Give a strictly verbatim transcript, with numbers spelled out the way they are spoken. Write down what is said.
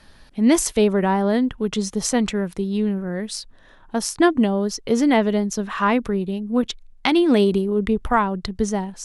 In this favored island, which is the center of the universe, a snub nose is an evidence of high breeding which any lady would be proud to possess.